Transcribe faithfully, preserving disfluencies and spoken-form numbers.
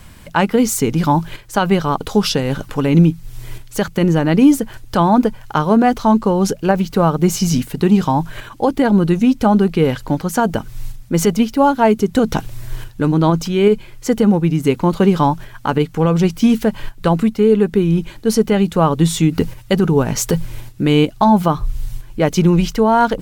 Agresser l'Iran s'avéra trop cher pour l'ennemi. Certaines analyses tendent à remettre en cause la victoire décisive de l'Iran au terme de huit ans de guerre contre Saddam. Mais cette victoire a été totale. Le monde entier s'était mobilisé contre l'Iran avec pour l'objectif d'amputer le pays de ses territoires du sud et de l'ouest. Mais en vain. Y a-t-il une victoire